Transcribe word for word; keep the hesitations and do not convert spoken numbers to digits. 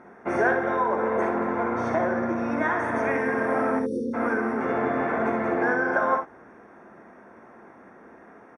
The Lord shall lead us through.